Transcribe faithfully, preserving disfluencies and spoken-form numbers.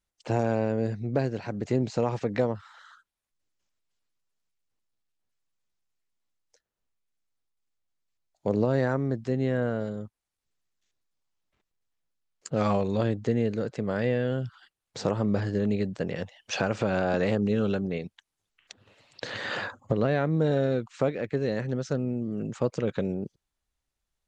انت مبهدل حبتين بصراحة في الجامعة. والله يا عم الدنيا. اه والله الدنيا دلوقتي معايا بصراحة مبهدلاني جدا، يعني مش عارف الاقيها منين ولا منين. والله يا عم، فجأة كده يعني احنا مثلا من فترة كان